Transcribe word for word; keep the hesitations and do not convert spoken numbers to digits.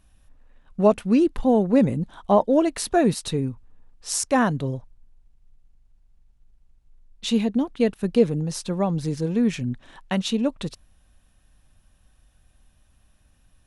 What we poor women are all exposed to. Scandal. She had not yet forgiven Mister Romsey's allusion, and she looked at